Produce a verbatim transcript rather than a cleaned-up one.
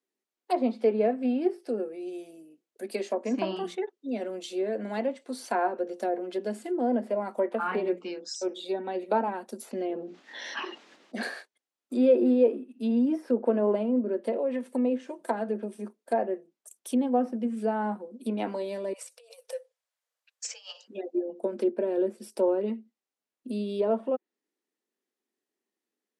A gente teria visto e porque o shopping não estava tão Sim. cheio assim, era um dia não era tipo sábado e tal, era um dia da semana, sei lá, Ai, quarta-feira, meu é Deus. o dia mais barato de cinema. E e e isso quando eu lembro, até hoje eu fico meio chocada, que eu fico: "Cara, que negócio bizarro". E minha mãe ela é espírita. Sim. E aí eu contei pra ela essa história, e ela falou